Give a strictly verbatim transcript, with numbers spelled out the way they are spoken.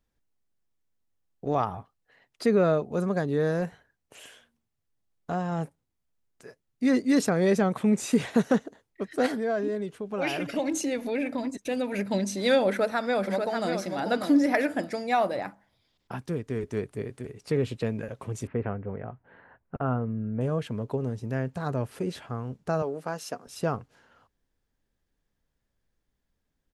哇，这个我怎么感觉啊，越越想越像空气，我钻牛角尖里出不不是来了。空气，不是空气，真的不是空气，因为我说它没有什么功能性嘛，那空气还是很重要的呀。啊，对对对对对，这个是真的，空气非常重要。嗯，没有什么功能性，但是大到非常大到无法想象。